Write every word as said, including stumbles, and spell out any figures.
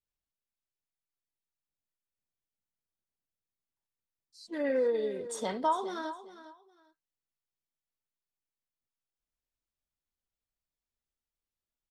是钱包吗？